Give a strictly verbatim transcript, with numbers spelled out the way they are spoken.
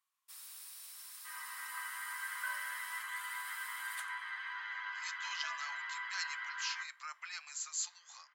И что же, на у тебя небольшие проблемы со слухом?